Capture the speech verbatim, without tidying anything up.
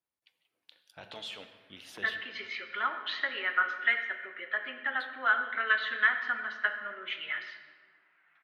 Atenció, il s'agit... L'adquisició clau seria dels drets de propietat intel·lectual relacionats amb les tecnologies.